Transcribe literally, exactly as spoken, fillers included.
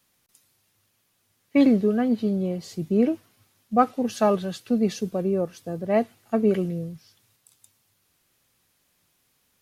Fill d'un enginyer civil, va cursar els estudis superiors de dret a Vílnius.